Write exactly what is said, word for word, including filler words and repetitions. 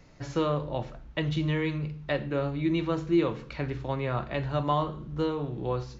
of engineering at the University of California and her mother was